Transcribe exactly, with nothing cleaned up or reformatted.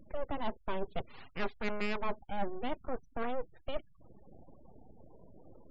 interessante as chamadas execuções